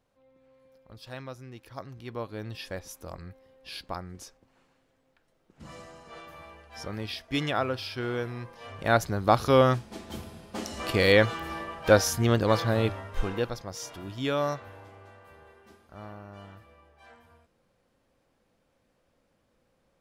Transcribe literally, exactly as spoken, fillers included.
Und scheinbar sind die Kartengeberinnen Schwestern. Spannend. So, und die spielen ja alle schön. Er ist eine Wache. Okay. Dass niemand irgendwas manipuliert. Was machst du hier? Äh.